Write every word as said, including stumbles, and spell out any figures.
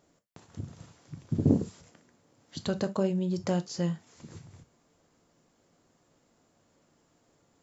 что такое медитация